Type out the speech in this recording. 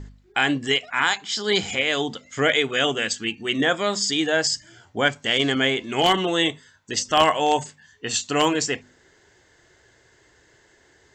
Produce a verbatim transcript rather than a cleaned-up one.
And they actually held pretty well this week. We never see this with Dynamite. Normally, they start off as strong as they